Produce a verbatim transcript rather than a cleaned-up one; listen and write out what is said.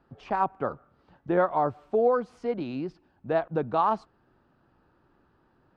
chapter. There are four cities that the gospel